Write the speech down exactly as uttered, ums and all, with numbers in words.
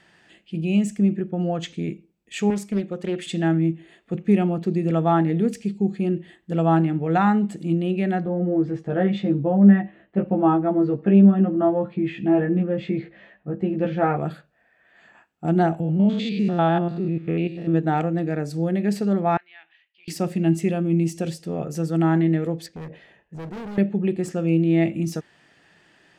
higienskimi pripomočki, šolskimi potrebščinami, podpiramo tudi delovanje ljudskih kuhinj, delovanje ambulant in nege na domu za starejše in bolne, ter pomagamo z opremo in obnovo hiš najranljivejših v teh državah. Na območjih izvajamo tudi projekte mednarodnega razvojnega sodelovanja, ki jih sofinancira Ministrstvo za zunanje in evropske zadeve Republike Slovenije in so